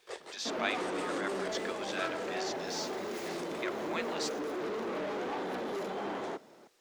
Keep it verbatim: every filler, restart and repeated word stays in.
Despiteful your efforts goes out of business. You're pointless.